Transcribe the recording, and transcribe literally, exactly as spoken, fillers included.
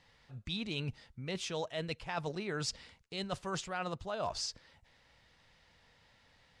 beating Mitchell and the Cavaliers in the first round of the playoffs.